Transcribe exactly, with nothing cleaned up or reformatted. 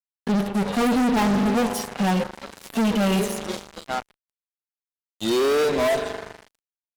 and we're holding down the water supply three days. Yeah,